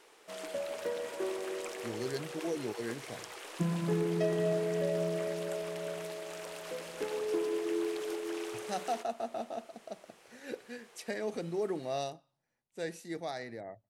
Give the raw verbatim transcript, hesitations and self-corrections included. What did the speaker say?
有的人多，有的人少。哈哈哈哈哈哈！钱有很多种啊，再细化一点儿。